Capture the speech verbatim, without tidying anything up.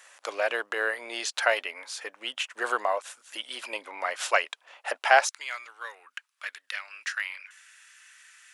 The letter bearing these tidings had reached Rivermouth the evening of my flight, had passed me on the road by the down train.